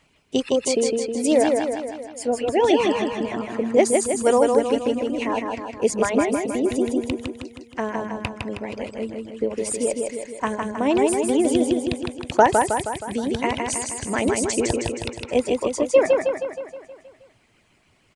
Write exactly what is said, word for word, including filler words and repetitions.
equal to zero. So what we really have now for this little loopy thing we have is minus b z. Um, let me write it, you'll be able to see it. Um, minus b z plus v x minus two is equal to zero.